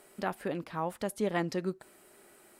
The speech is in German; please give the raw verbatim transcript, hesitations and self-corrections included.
dafür in Kauf, dass die Rente gekürzt